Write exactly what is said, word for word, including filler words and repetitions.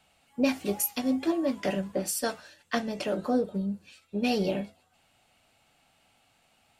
Netflix eventualmente reemplazó a Metro-Goldwyn-Mayer.